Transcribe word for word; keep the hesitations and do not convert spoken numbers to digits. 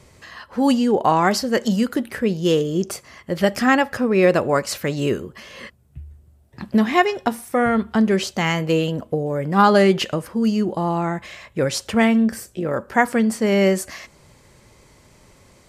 who you are so that you could create the kind of career that works for you. Now, having a firm understanding or knowledge of who you are, your strengths, your preferences,